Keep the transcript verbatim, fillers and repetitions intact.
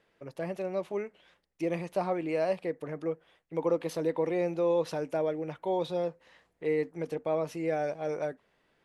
Cuando estás entrenando full, tienes estas habilidades que, por ejemplo, yo me acuerdo que salía corriendo, saltaba algunas cosas, eh, me trepaba así a, a- a